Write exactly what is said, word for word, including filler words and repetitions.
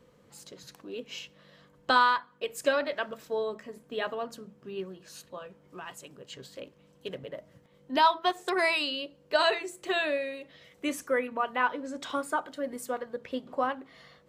to squish. But it's going at number four because the other ones were really slow rising, which you'll see in a minute. Number three goes to this green one. Now, it was a toss-up between this one and the pink one.